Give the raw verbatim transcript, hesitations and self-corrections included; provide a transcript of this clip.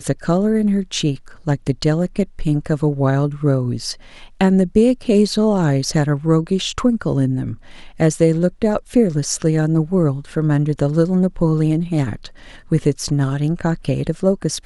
the color in her cheek like the delicate pink of a wild rose, and the big hazel eyes had a roguish twinkle in them as they looked out fearlessly on the world from under the little Napoleon hat with its nodding cockade of locust